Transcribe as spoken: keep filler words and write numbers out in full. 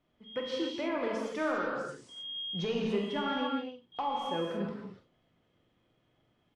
but she barely stirs. James and Johnny also complete.